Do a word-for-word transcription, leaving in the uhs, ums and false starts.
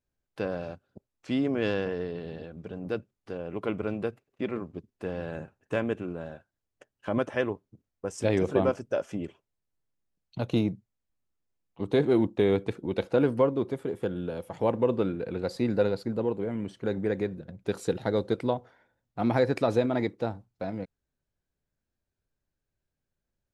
آه، في م- براندات، لوكال براندات كتير بت بتعمل آه، خامات حلوه، بس ايوه بتفرق بقى فاهم. في التقفيل. اكيد. وتف... وت... وتف... وتختلف برضه وتفرق في ال... في حوار برضه ال- الغسيل ده الغسيل ده برضه بيعمل مشكله كبيره جدا، يعني تغسل الحاجه وتطلع، اهم حاجه تطلع زي ما انا جبتها، فاهم؟